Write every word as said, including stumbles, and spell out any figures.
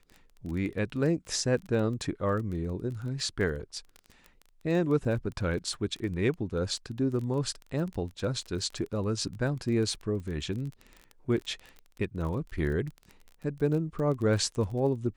We at length sat down to our meal in high spirits, and with appetites which enabled us to do the most ample justice to Ella's bounteous provision, which, it now appeared, had been in progress the whole of the